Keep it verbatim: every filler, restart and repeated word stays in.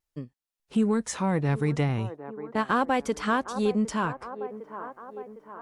He works hard every day. Er arbeitet hart jeden Tag.